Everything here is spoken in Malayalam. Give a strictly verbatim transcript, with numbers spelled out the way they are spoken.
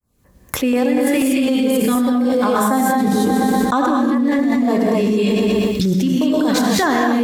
ക്ലിയറൻസ് സെയിലിലെ ഡിസ്കൗണ്ട് അവസാനിച്ചു. അതൊന്നും ഇതിപ്പോ കഷ്ടമായി.